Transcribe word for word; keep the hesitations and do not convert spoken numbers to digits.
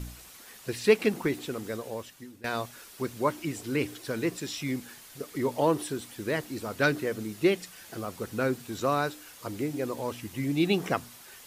The second question I'm going to ask you now, with what is left. So let's assume your answers to that is I don't have any debt and I've got no desires. I'm then going to ask you, do you need income?